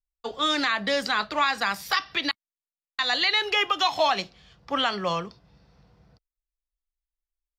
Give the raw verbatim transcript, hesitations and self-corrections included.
un an deux ans trois ans sàppi na la leneen ngay bëgg a xooli pour lan loolu